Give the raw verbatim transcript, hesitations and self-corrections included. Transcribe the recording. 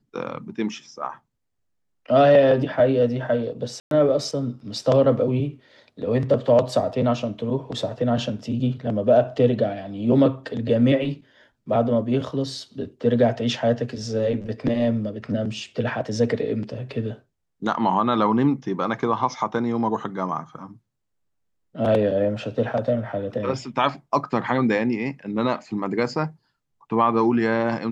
بتمشي الساعة. اه هي دي حقيقة دي حقيقة، بس انا بقى اصلا مستغرب قوي. لو انت بتقعد ساعتين عشان تروح وساعتين عشان تيجي، لما بقى بترجع يعني يومك الجامعي بعد ما بيخلص بترجع تعيش حياتك ازاي؟ بتنام ما بتنامش؟ بتلحق تذاكر امتى كده؟ لا، ما هو انا لو نمت يبقى انا كده هصحى تاني يوم اروح الجامعة، فاهم؟ ايوه ايوه، مش هتلحق تعمل حاجة بس تاني. انت عارف اكتر حاجة مضايقاني ايه؟ ان انا في المدرسة كنت بقعد اقول يا